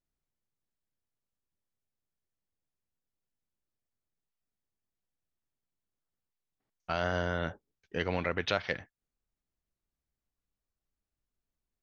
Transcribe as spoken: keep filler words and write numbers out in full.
Ah, es como un repechaje.